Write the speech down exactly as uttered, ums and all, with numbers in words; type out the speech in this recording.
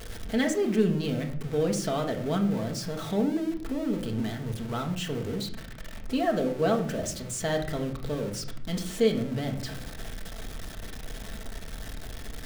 And as they drew near, the boy saw that one was a homely, poor-looking man with round shoulders, the other well-dressed in sad-colored clothes, and thin and bent.